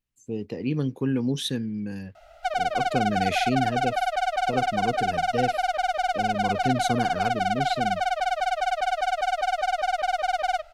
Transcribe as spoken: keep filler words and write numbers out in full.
في تقريبًا كل موسم آآ أكتر من عشرين هدف، تلات مرات الهداف، آآ مرتين صانع ألعاب الموسم.